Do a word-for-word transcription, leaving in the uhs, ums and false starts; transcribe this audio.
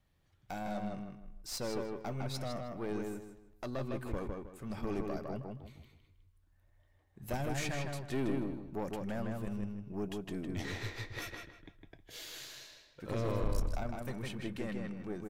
Um, so I'm going to start with a lovely quote from the Holy Bible. Thou shalt do what Melvin would do. Because uh, I think we should begin with